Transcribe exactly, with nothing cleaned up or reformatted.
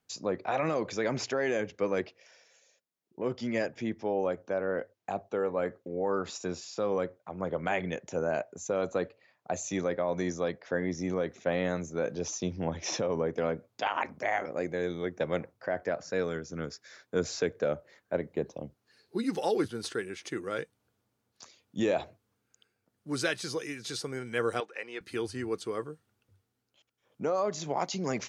like, I don't know, because like I'm straight edge, but like looking at people like that are at their like worst is so like I'm like a magnet to that. So it's like I see like all these like crazy like fans that just seem like so like they're like God damn it, like they're like that cracked out sailors, and it was it was sick though. I had a good time. Well, you've always been straight edge too, right? Yeah. Was that just like it's just something that never held any appeal to you whatsoever? No, just watching like